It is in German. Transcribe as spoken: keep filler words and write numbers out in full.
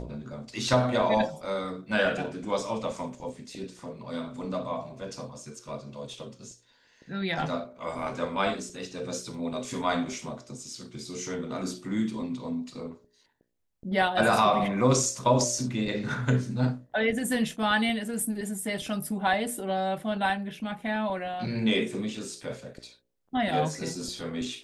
Wochenende gehabt. Ich habe ja auch, äh, naja, du, du hast auch davon profitiert, von eurem wunderbaren Wetter, was jetzt gerade in Deutschland ist. Oh ja. Da, ah, der Mai ist echt der beste Monat für meinen Geschmack. Das ist wirklich so schön, wenn alles blüht und, und äh, Ja, es alle ist wirklich. haben Lust rauszugehen. Ne? Aber ist es in Spanien, ist es, ist es jetzt schon zu heiß oder von deinem Geschmack her? Oder? Nee, für mich ist es perfekt. Ah ja, Jetzt ist okay. es für mich